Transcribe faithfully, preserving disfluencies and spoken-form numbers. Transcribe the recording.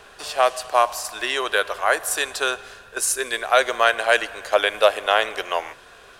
hat Papst Leo der Dreizehnte es in den allgemeinen Heiligen Kalender hineingenommen.